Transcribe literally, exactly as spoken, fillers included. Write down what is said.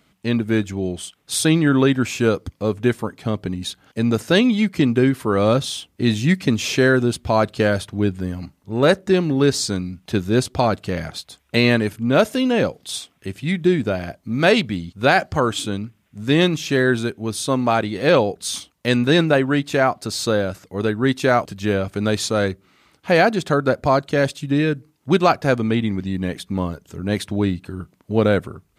individuals, senior leadership of different companies. And the thing you can do for us is you can share this podcast with them. Let them listen to this podcast. And if nothing else, if you do that, maybe that person then shares it with somebody else, and then they reach out to Seth or they reach out to Jeff and they say, hey, I just heard that podcast you did. We'd like to have a meeting with you next month or next week or whatever.